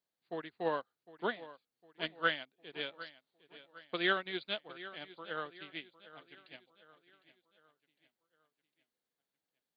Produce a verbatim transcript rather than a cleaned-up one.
forty-four, grand, and grand it is. For the Aero News Network and for Aero T V, I'm Jim Campbell.